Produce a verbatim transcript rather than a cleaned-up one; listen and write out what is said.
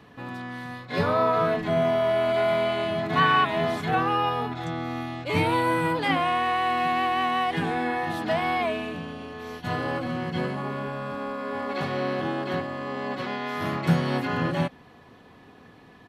Your name lies wrote in letters made of gold.